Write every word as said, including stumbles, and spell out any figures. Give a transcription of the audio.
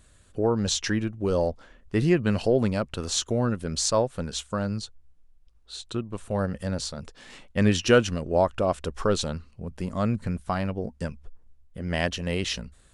poor mistreated Will, that he had been holding up to the scorn of himself and his friends, stood before him innocent, and his judgment walked off to prison with the unconfinable imp, imagination,